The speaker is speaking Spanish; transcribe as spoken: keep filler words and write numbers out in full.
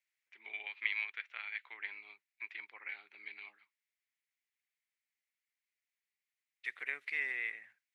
Tipo, vos mismo te estás descubriendo en tiempo real también ahora. Yo creo que